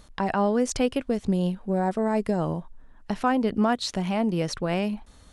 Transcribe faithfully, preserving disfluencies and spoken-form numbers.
I always take it with me wherever I go. I find it much the handiest way.